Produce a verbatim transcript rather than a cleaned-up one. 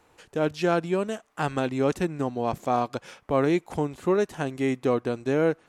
در جریان عملیات ناموفق برای کنترل تنگه دارداندر